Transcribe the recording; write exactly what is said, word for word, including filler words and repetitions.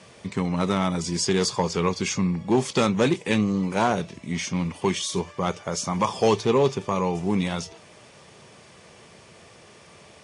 که اومدن از یه سری از خاطراتشون گفتن، ولی انقدر ایشون خوش صحبت هستن و خاطرات فراوانی از